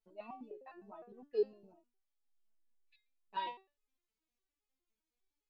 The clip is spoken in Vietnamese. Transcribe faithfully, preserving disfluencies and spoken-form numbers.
gái vừa tặng quà cho nó cưng rồi. Rồi